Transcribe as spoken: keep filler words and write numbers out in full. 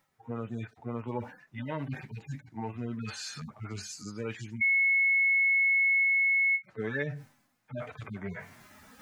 Konu těch, konu toho, já mám taky pocit, možná bez, akože zrečíš mi, to je, tak to tak je.